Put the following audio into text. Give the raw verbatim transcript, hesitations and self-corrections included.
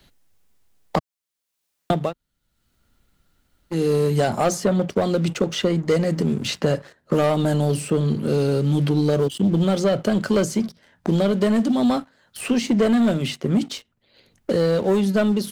Ha, bak, e, ya Asya mutfağında birçok şey denedim. İşte ramen olsun, e, noodle'lar olsun. Bunlar zaten klasik. Bunları denedim ama sushi denememiştim hiç. E, o yüzden bir